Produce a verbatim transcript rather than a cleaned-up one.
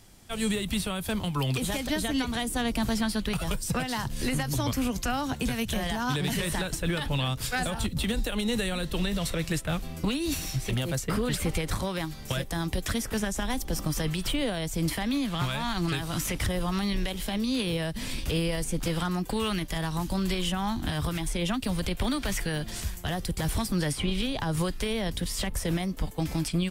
Interview V I P sur F M en blonde. J'attendrai ça avec impatience sur Twitter. Voilà, les absents ont toujours tort. Il avait qu'à être là. Il avait qu'à être là, ça lui apprendra. Voilà. Alors tu, tu viens de terminer d'ailleurs la tournée Danse avec les stars. Oui. C'est bien passé. Cool, c'était trop bien. Ouais. C'était un peu triste que ça s'arrête parce qu'on s'habitue. C'est une famille, vraiment. Ouais, on s'est créé vraiment une belle famille et, euh, et euh, c'était vraiment cool. On était à la rencontre des gens, euh, remercier les gens qui ont voté pour nous parce que voilà, toute la France nous a suivis, a voté euh, toute, chaque semaine pour qu'on continue.